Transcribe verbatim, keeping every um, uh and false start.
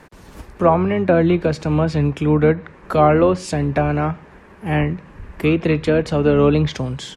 Prominent early customers included Carlos Santana and Keith Richards of the Rolling Stones.